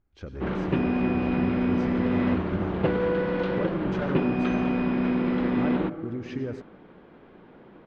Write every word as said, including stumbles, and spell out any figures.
C'ha dei puoi cominciare con Michael riuscì a